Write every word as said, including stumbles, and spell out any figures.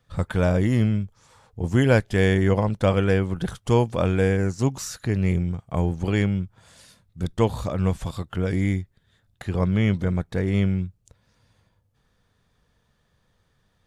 חקלאיים הובילה את יורם טרלב לכתוב על זוג זקנים העוברים בתוך הנוף החקלאי, כרמים ומטעים.